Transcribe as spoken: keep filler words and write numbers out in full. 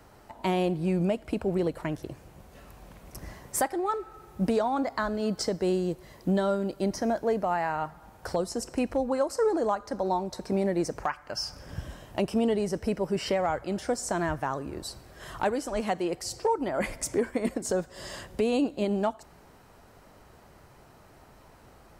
and you make people really cranky. Second one, beyond our need to be known intimately by our closest people, we also really like to belong to communities of practice and communities of people who share our interests and our values. I recently had the extraordinary experience of being in Knox